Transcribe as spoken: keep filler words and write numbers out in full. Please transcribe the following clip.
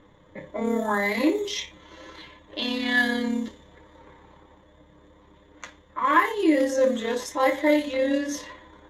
orange, and I use them just like I use